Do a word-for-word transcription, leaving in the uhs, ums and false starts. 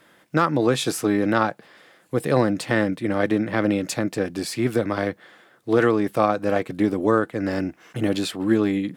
not maliciously and not with ill intent. You know, I didn't have any intent to deceive them. I literally thought that I could do the work and then, you know, just really